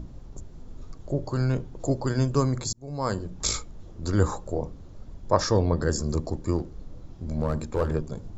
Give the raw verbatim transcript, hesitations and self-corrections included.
кукольный кукольный домик из бумаги. Пф, да легко. Пошел в магазин, да купил бумаги туалетной.